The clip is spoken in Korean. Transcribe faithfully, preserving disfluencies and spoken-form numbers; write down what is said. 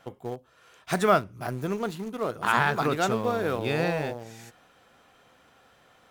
그렇고 하지만 만드는 건 힘들어요. 아, 많이 그렇죠. 가는 거예요. 예.